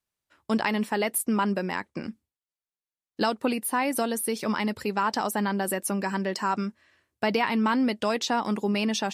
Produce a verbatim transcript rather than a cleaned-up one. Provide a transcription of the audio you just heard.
und einen verletzten Mann bemerkten. Laut Polizei soll es sich um eine private Auseinandersetzung gehandelt haben, bei der ein Mann mit deutscher und rumänischer